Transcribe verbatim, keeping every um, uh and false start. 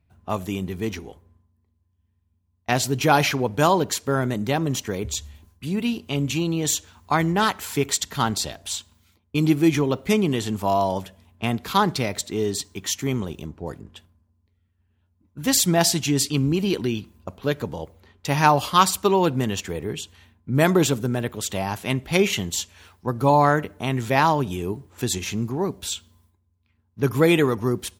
of the individual. As the Joshua Bell experiment demonstrates, beauty and genius are not fixed concepts. Individual opinion is involved, and context is extremely important. This message is immediately applicable to how hospital administrators, members of the medical staff, and patients regard and value physician groups. The greater a group's